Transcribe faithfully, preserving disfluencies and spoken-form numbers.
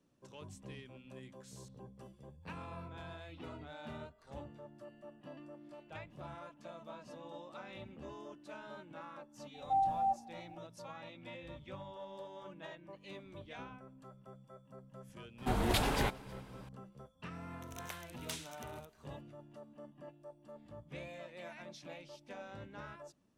trotzdem nix. Armer junger Krupp, dein Vater war so ein guter Nazi und trotzdem nur zwei Millionen im Jahr. Für nichts. Armer junger Krupp, wär er ein schlechter Nazi.